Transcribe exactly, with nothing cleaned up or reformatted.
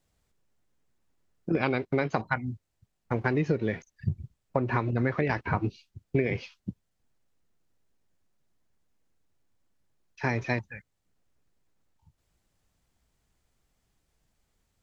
อันนั้นอันนั้นสำคัญสำคัญที่สุดเลยคนทำจะไม่ค่อยอยากทำเหนื่อยใช่ใช่ใช่